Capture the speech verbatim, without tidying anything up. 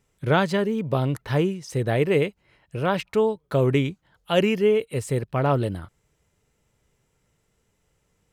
ᱨᱟᱡᱽᱟᱹᱨᱤ ᱵᱟᱝ ᱛᱷᱟᱭᱤ ᱥᱮᱫᱟᱭ ᱨᱮ ᱨᱟᱥᱴᱨᱚ ᱠᱟᱹᱣᱰᱤ ᱟᱹᱨᱤ ᱨᱮ ᱮᱥᱮᱨ ᱯᱟᱲᱟᱣ ᱞᱮᱱᱟ ᱾